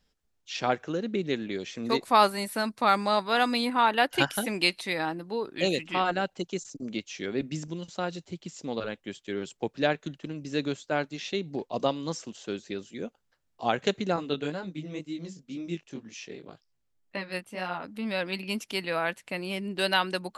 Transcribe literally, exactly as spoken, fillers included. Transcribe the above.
Şarkıları belirliyor. Şimdi Çok fazla insanın parmağı var ama iyi hala tek isim geçiyor yani. Bu evet, üzücü. hala tek isim geçiyor ve biz bunu sadece tek isim olarak gösteriyoruz. Popüler kültürün bize gösterdiği şey bu. Adam nasıl söz yazıyor? Arka planda dönen bilmediğimiz bin bir türlü şey var. Evet ya bilmiyorum ilginç geliyor artık. Hani yeni dönemde bu